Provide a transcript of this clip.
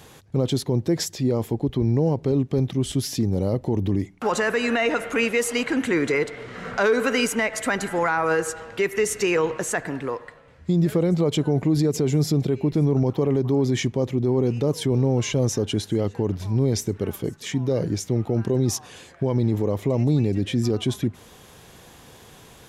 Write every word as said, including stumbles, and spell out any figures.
În acest context, ea a făcut un nou apel pentru susținerea acordului. Whatever you may have previously concluded, over these next twenty-four hours, give this deal a second look. Indiferent la ce concluzie ați ajuns în trecut, în următoarele douăzeci și patru de ore dați o nouă șansă acestui acord. Nu este perfect și da, este un compromis. Oamenii vor afla mâine decizia acestui